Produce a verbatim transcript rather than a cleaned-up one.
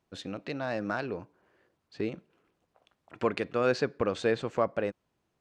si no tiene nada de malo, ¿sí? Porque todo ese proceso fue aprendido